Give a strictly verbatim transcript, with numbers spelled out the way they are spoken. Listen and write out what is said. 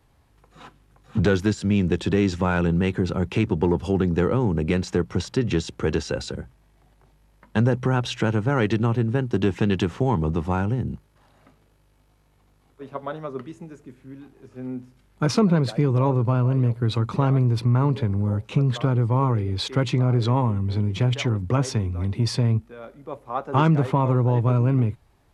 Does this mean that today's violin makers are capable of holding their own against their prestigious predecessor, and that perhaps Stradivari did not invent the definitive form of the violin? I sometimes feel that all the violin makers are climbing this mountain where King Stradivari is stretching out his arms in a gesture of blessing, and he's saying, "I'm the father of all violin makers."